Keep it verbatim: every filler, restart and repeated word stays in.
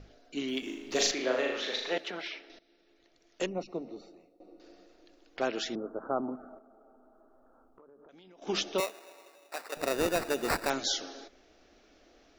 y desfiladeros estrechos, Él nos conduce. Claro, si nos dejamos por el camino justo hacia praderas de descanso,